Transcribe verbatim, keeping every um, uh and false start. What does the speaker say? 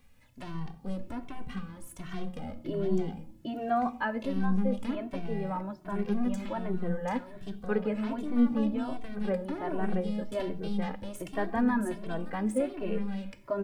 that we booked our pass to hike it y, one day. Y no, a veces no se siente que llevamos tanto tiempo en el celular porque es muy sencillo revisar las redes sociales, o sea, está tan a nuestro alcance que con